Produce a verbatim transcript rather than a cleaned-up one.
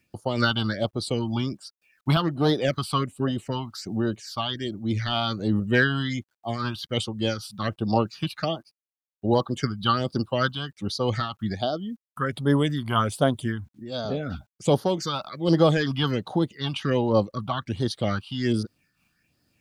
We'll find that in the episode links. We have a great episode for you folks. We're excited. We have a very honored special guest, Doctor Mark Hitchcock. Welcome to the Jonathan Project. We're so happy to have you. Great to be with you guys. Thank you. Yeah. yeah. So folks, uh, I'm going to go ahead and give a quick intro of, of Doctor Hitchcock. He is